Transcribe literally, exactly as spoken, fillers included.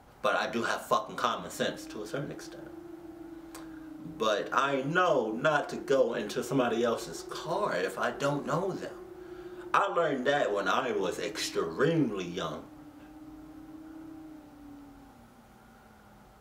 But I do have fucking common sense to a certain extent. But I know not to go into somebody else's car if I don't know them. I learned that when I was extremely young.